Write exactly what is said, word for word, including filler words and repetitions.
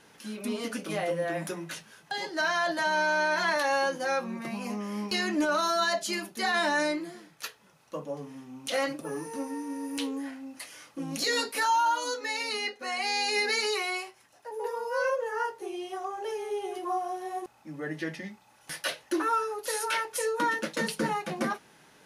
Keep me together. La la, love me. You know what you've done. And you call me baby. I know I'm not the only one. You ready, J T? Oh, do I, do I just acting up?